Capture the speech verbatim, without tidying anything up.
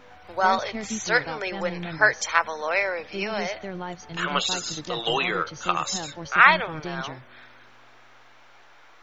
Well, it certainly wouldn't hurt to have a lawyer review it. How much does a lawyer cost? I don't know.